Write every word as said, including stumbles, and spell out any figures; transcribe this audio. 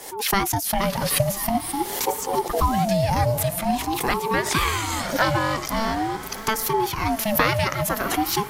Ich weiß das vielleicht aus Pfiffen, bisschen Oldie irgendwie fühle ich mich manchmal, aber ähm, das finde ich irgendwie, weil wir einfach auch nicht